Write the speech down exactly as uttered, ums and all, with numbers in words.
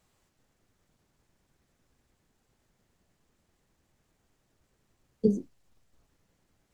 Ex-